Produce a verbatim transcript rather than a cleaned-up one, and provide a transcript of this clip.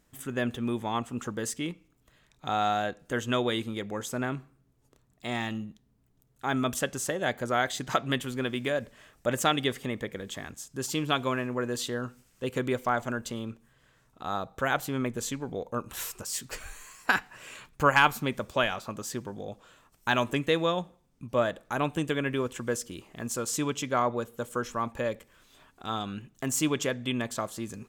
for them to move on from Trubisky. Uh, there's no way you can get worse than him. And I'm upset to say that because I actually thought Mitch was going to be good. But it's time to give Kenny Pickett a chance. This team's not going anywhere this year. They could be a five hundred team. Uh, perhaps even make the Super Bowl. Or the, perhaps make the playoffs, not the Super Bowl. I don't think they will, but I don't think they're going to do it with Trubisky. And so see what you got with the first round pick um, and see what you had to do next offseason.